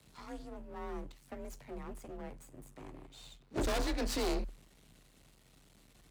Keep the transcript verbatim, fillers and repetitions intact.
all you want for mispronouncing words in Spanish. So as you can see,